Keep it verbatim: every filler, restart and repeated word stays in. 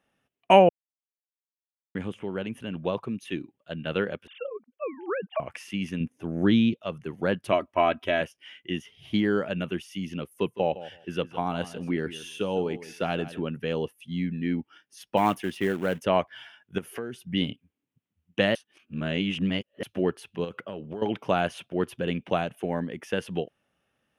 Oh, I'm your host, Will Reddington, and welcome to another episode of Red Talk. Season three of the Red Talk podcast is here. Another season of football is upon us, and we are so excited to unveil a few new sponsors here at Red Talk. The first being Bet Sportsbook, a world-class sports betting platform accessible